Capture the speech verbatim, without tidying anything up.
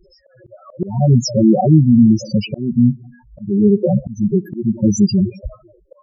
Wir haben zwar die Anliegen nicht verstanden, aber Ihre Daten sind der Kritik versichert.